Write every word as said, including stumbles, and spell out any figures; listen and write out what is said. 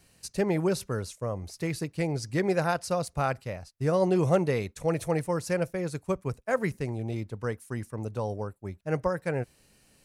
It's Timmy Whispers from Stacey King's Give Me the Hot Sauce podcast. The all-new Hyundai twenty twenty-four Santa Fe is equipped with everything you need to break free from the dull work week and embark on an